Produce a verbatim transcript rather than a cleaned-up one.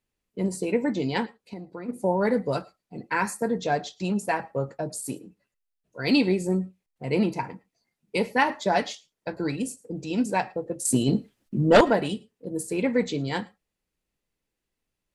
in the state of Virginia can bring forward a book and ask that a judge deems that book obscene for any reason at any time. If that judge agrees and deems that book obscene, nobody in the state of Virginia